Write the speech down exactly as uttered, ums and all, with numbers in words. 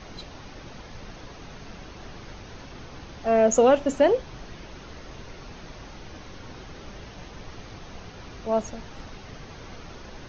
آه صغير في السن. وسط.